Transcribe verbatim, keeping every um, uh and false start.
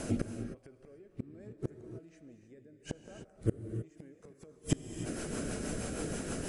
ten projekt. My wykonaliśmy jeden przetarg, mieliśmy konsorcjum